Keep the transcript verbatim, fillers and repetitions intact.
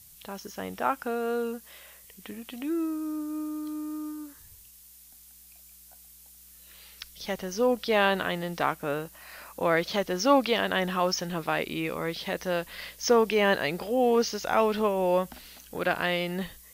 Das ist ein Dackel. Du, du, du, du. Ich hätte so gern einen Dackel. Oder ich hätte so gern ein Haus in Hawaii. Oder ich hätte so gern ein großes Auto. Oder ein